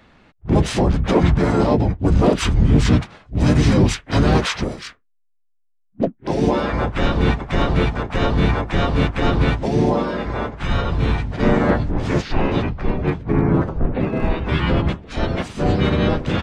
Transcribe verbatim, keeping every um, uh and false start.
Look for the Gummy Bear album with lots of music, videos, and extras. Oh, I'm a gummy, gummy, gummy, gummy, gummy. Oh, I'm a gummy bear. Just like a gummy bear.